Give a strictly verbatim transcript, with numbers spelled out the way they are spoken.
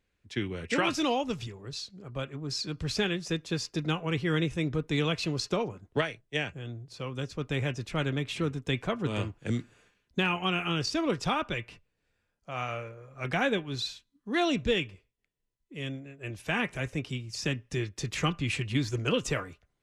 to uh, trust. It wasn't all the viewers, but it was a percentage that just did not want to hear anything but the election was stolen. Right, yeah. And so that's what they had to try to make sure that they covered well, them. And now, on a, on a similar topic, uh, a guy that was really big, in, in fact, I think he said to, to Trump, you should use the military.